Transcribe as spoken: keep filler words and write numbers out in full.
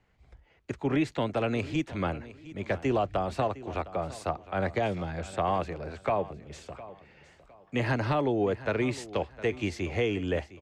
että kun Risto on tällainen hitman, mikä tilataan salkkunsa kanssa aina käymään jossain aasialaisessa kaupungissa, niin hän haluaa, että Risto tekisi heille